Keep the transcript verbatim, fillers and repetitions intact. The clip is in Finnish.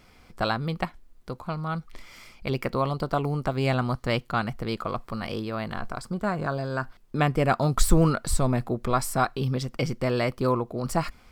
lämmintä Tukholmaan. Eli tuolla on tota lunta vielä, mutta veikkaan, että viikonloppuna ei ole enää taas mitään jäljellä. Mä en tiedä, onko sun somekuplassa ihmiset esitelleet joulukuun sähköä.